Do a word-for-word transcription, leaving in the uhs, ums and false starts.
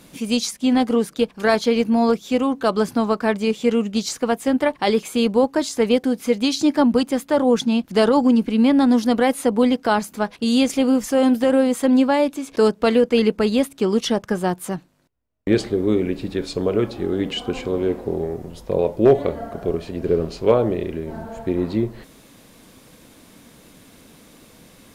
физические нагрузки. Врач-аритмолог-хирург областного кардиохирургического центра Алексей Бокач советует сердечникам быть осторожнее. В дорогу непременно нужно брать с собой лекарства. И если вы в своем здоровье сомневаетесь, то от полета или поездки лучше отказаться. Если вы летите в самолете и вы видите, что человеку стало плохо, который сидит рядом с вами или впереди,